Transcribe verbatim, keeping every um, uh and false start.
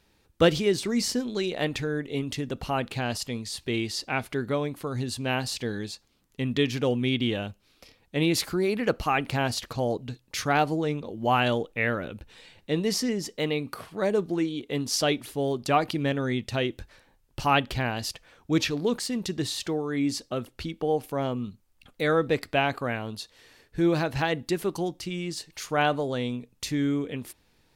But he has recently entered into the podcasting space after going for his master's in digital media, and he has created a podcast called Traveling While Arab. And this is an incredibly insightful documentary-type podcast which looks into the stories of people from Arabic backgrounds who have had difficulties traveling to and